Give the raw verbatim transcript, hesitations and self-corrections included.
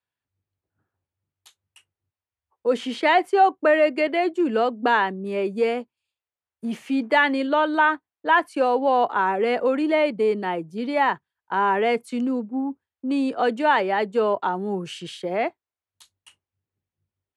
Òṣìṣẹ́ tí ó perégedé jùlọ gba àmì ẹ̀yẹ ìfidánilọ́lá láti ọwọ́ Ààrẹ orílẹ̀-èdè Nàìjíríà Ààrẹ Tinubu ní ọjọ́ àyájọ́ àwọn òṣìṣẹ́.